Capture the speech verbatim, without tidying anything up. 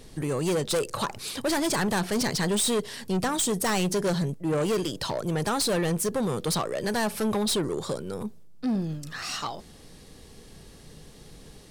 旅游业的这一块。我想先讲跟大家分享一下，就是你当时在这个很旅游业里头，你们当时的人资部门有多少人？那大概分工是如何呢？嗯，好。